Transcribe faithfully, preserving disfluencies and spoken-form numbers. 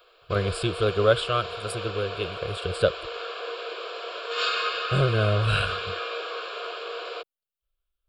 wearing a suit for like a restaurant. That's a good way to get you guys dressed up. Oh no.